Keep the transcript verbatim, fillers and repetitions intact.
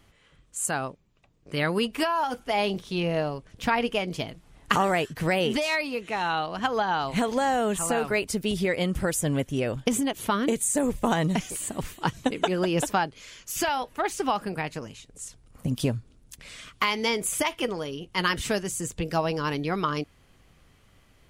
So there we go. Thank you. Try it again, Jen. All right, great. There you go. Hello. Hello. Hello. So great to be here in person with you. Isn't it fun? It's so fun. It's so fun. It really is fun. So, first of all, congratulations. Thank you. And then secondly, and I'm sure this has been going on in your mind,